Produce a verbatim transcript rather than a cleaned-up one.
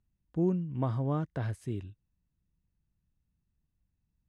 ᱯᱩᱱ ᱢᱟᱦᱣᱟ ᱛᱟᱦᱥᱤᱞ